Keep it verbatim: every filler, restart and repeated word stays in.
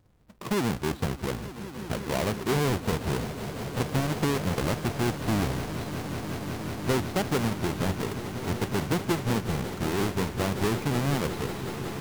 Cooling recycling, hydraulic oil filter, mechanical and electrical tools. They supplement this effort with the predictive maintenance tools of vibration analysis,